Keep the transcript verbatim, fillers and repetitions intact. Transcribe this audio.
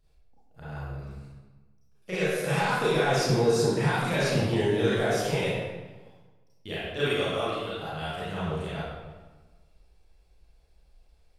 Um, if half the guys can listen, half the guys can hear, and the other guys can't. Yeah, there we go. I'll keep it that. I think I'm looking at